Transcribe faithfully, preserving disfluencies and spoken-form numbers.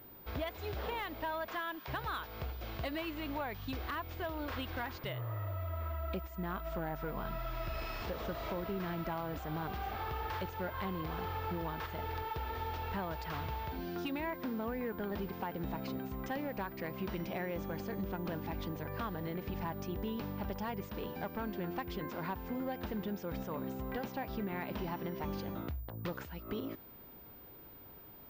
Yes, you can, Peloton. Come on. Amazing work. You absolutely crushed it. It's not for everyone, but for forty-nine dollars a month, it's for anyone who wants it. Peloton. Humira can lower your ability to fight infections. Tell your doctor if you've been to areas where certain fungal infections are common and if you've had T B, hepatitis B, are prone to infections or have flu-like symptoms or sores. Don't start Humira if you have an infection. Looks like beef.